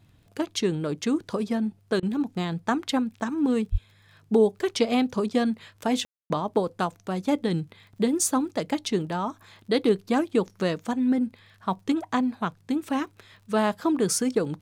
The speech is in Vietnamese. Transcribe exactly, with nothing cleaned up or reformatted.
Các trường nội trú thổ dân từ năm một nghìn tám trăm tám mươi buộc các trẻ em thổ dân phải bỏ bộ tộc và gia đình đến sống tại các trường đó để được giáo dục về văn minh, học tiếng Anh hoặc tiếng Pháp và không được sử dụng